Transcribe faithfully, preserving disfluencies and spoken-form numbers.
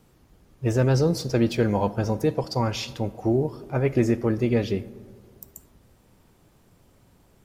Les amazones sont habituellement représentées portant un chiton court avec les épaules dégagées.